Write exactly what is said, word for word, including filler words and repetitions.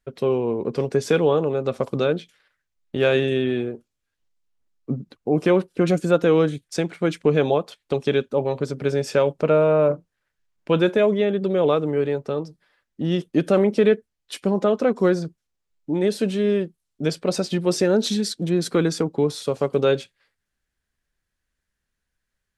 Eu tô, eu tô no terceiro ano, né, da faculdade. E aí, o que eu, que eu já fiz até hoje sempre foi, tipo, remoto. Então, queria alguma coisa presencial pra poder ter alguém ali do meu lado me orientando. E eu também queria te perguntar outra coisa. Nisso de, desse processo de você, antes de, es- de escolher seu curso, sua faculdade,